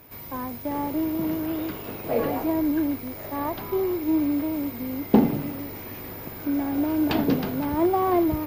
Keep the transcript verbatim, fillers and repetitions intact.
आजा रे आजा मेरी साथी जिंदगी की, ला ला ला ला ला ला।